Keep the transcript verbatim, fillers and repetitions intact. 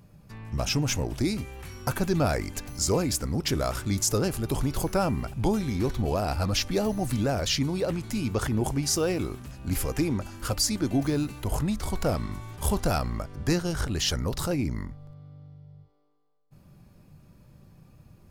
משהו משמעותי? אקדמאית. זו ההזדמנות שלך להצטרף לתוכנית חותם. בואי להיות מורה המשפיעה ומובילה שינוי אמיתי בחינוך בישראל. לפרטים, חפשי בגוגל תוכנית חותם. חותם, דרך לשנות חיים.